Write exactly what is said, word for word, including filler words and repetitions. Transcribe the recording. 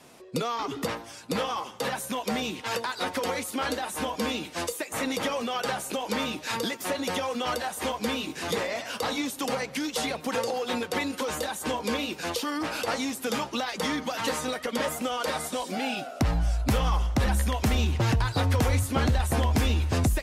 Nah, nah, that's not me. Act like a waste man, that's not me. Sex any girl, nah, that's not me. Lips any girl, nah, that's not me. Yeah, I used to wear Gucci, I put it all in the bin, cause that's not me. True, I used to look like you, but dressing like a mess, nah, that's not me. Nah, that's not me. Act like a waste man, that's not me.